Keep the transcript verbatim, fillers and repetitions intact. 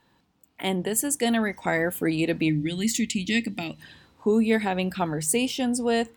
And this is going to require for you to be really strategic about who you're having conversations with,